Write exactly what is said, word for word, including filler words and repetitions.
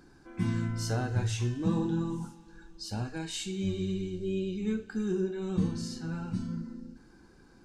探し物探しに行くのさ